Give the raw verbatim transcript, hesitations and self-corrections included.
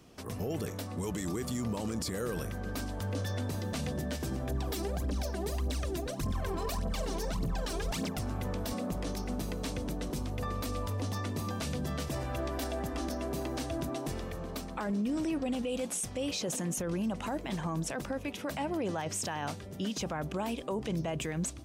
for holding. We'll be with you momentarily. Our newly renovated, spacious, and serene apartment homes are perfect for every lifestyle. Each of our bright, open bedrooms